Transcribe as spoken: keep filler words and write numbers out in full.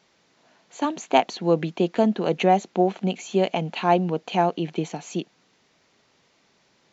some steps will be taken to address both next year and time will tell if they succeed